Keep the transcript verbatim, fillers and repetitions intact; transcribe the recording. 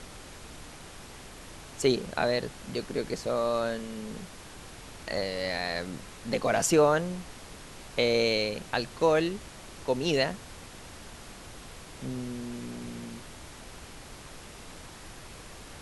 Sí, a ver, yo creo que son eh, decoración, eh, alcohol, comida. mm,